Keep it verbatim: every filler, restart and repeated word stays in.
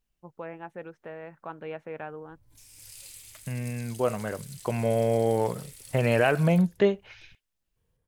o pueden hacer ustedes cuando ya se gradúan? Mm, bueno, mira, como generalmente